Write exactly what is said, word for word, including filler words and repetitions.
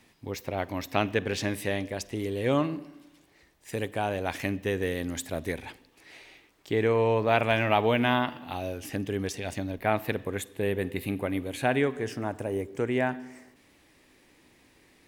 vuestra constante presencia en Castilla y León, cerca de la gente de nuestra tierra. Quiero dar la enhorabuena al Centro de Investigación del Cáncer por este veinticinco aniversario, que es una trayectoria